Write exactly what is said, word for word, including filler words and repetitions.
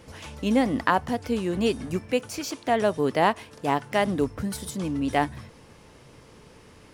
이는 아파트 유닛 육백칠십 달러보다 약간 높은 수준입니다.